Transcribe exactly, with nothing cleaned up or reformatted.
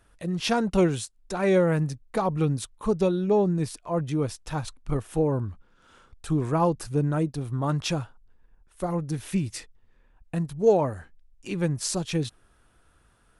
Enchanters, dire, and goblins could alone this arduous task perform, to rout the Knight of Mancha, foul defeat, and war, even such as